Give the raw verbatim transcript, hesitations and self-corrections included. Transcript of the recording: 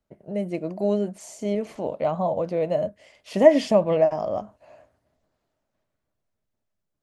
那几个姑子欺负，然后我就有点实在是受不了了。